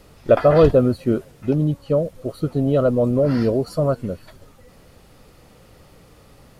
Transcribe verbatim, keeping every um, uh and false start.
La parole est à Monsieur Dominique Tian, pour soutenir l'amendement numéro cent vingt-neuf.